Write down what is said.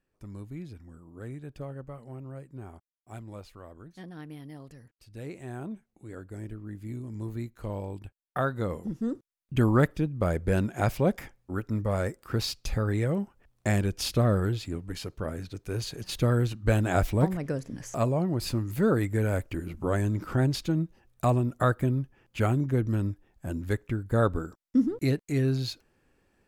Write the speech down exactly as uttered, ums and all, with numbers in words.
the movies, and we're ready to talk about one right now. I'm Les Roberts. And I'm Ann Elder. Today, Ann, we are going to review a movie called Argo, mm-hmm. directed by Ben Affleck, written by Chris Terrio, and it stars, you'll be surprised at this, it stars Ben Affleck. Oh my goodness. Along with some very good actors, Bryan Cranston, Alan Arkin, John Goodman, and Victor Garber. Mm-hmm. It is